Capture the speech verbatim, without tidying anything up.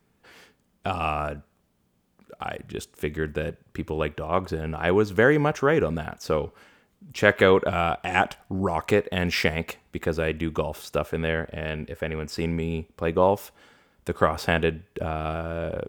Uh, I just figured that people like dogs, and I was very much right on that. So check out uh, at Rocket and Shank, because I do golf stuff in there. And if anyone's seen me play golf, the cross-handed uh,